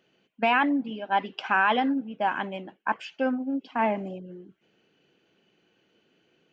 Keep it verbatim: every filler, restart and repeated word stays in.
werden die Radikalen wieder an den Abstimmungen teilnehmen.